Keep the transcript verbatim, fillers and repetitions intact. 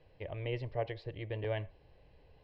amazing projects that you've been doing.